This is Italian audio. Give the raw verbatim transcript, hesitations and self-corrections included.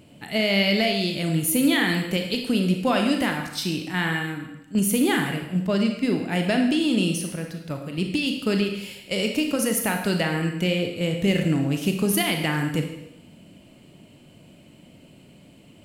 Eh, lei è un insegnante e quindi può aiutarci a insegnare un po' di più ai bambini, soprattutto a quelli piccoli, eh, che cos'è stato Dante eh, per noi, che cos'è Dante